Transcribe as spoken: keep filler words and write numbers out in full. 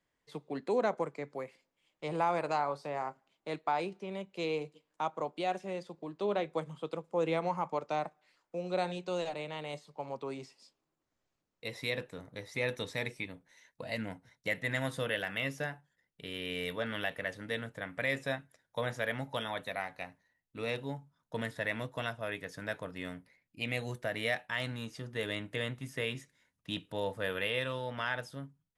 su cultura, porque pues es la verdad, o sea, el país tiene que apropiarse de su cultura y pues nosotros podríamos aportar un granito de arena en eso, como tú dices. Es cierto, es cierto, Sergio. Bueno, ya tenemos sobre la mesa, eh, bueno, la creación de nuestra empresa. Comenzaremos con la guacharaca. Luego comenzaremos con la fabricación de acordeón. Y me gustaría a inicios de dos mil veintiséis, tipo febrero o marzo,